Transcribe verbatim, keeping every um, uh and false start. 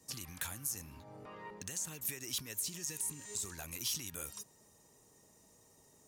Leben keinen Sinn. Deshalb werde ich mir Ziele setzen, solange ich lebe.